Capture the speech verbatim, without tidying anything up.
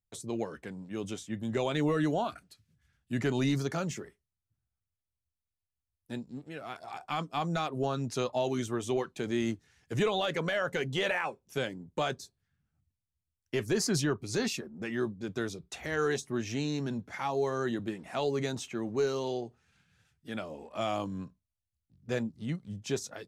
of the work, and you'll just, you can go anywhere you want. You can leave the country. And, you know, I, I'm, I'm not one to always resort to the, if you don't like America, get out thing. But if this is your position, that you're, that there's a terrorist regime in power, you're being held against your will, you know, um, then you, you just, I,